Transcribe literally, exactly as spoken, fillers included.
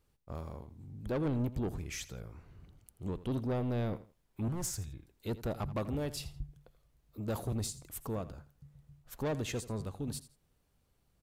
довольно неплохо, я считаю. Вот, тут главная мысль – это обогнать доходность вклада. Вклада сейчас у нас доходность